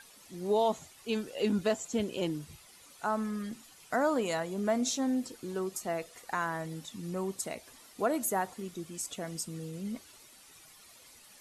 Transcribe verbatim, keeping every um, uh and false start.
worth in investing in? Um, earlier you mentioned low tech and no tech. What exactly do these terms mean?